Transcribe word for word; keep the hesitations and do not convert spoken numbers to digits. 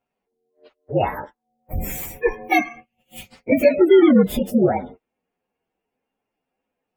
Yeah. This episode is a tricky one.